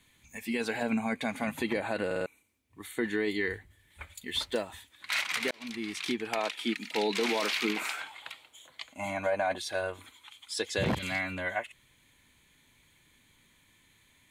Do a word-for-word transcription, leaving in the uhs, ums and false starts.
If you guys are having a hard time trying to figure out how to refrigerate your your stuff, I got one of these, keep it hot, keep them cold. They're waterproof, and right now I just have six eggs in there, and they're actually